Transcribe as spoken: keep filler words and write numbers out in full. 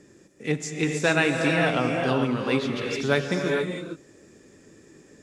It's it's that idea of building relationships because I think